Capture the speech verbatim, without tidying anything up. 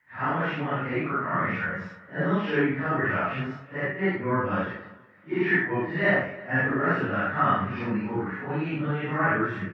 how much you want to pay for car insurance, and they'll show you coverage options that fit your budget. Get your quote today at Progressive dot com to join the over twenty-eight million drivers who